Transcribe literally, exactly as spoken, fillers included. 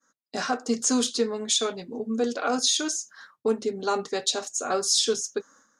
Er hat die Zustimmung schon im Umweltausschuss und im Landwirtschaftsausschuss bekommen.